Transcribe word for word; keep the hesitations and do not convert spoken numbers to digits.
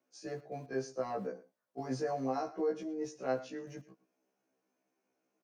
ser contestada, pois é um ato administrativo de